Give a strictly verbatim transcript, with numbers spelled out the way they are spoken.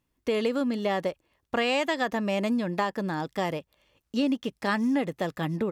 തെളിവുമില്ലാതെ പ്രേതകഥ മെനഞ്ഞുണ്ടാക്കുന്ന ആൾക്കാരെ എനിക്ക് കണ്ണെടുത്താൽ കണ്ടൂടാ.